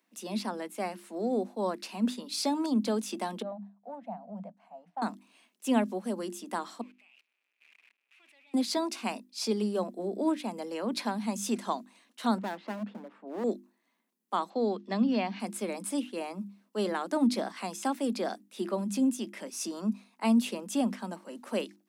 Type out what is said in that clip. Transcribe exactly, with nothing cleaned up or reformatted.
减少了在服务或产品生命周期当中污染物的排放，进而不会危及到后代。负责任的生产是利用无污染的流程和系统，创造商品的服务，保护能源和自然资源，为劳动者和消费者提供经济可行、安全、健康的回馈。